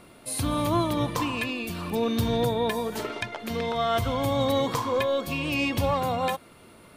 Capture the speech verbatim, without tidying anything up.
ছবিখন মোৰ নোৱাৰো সহিব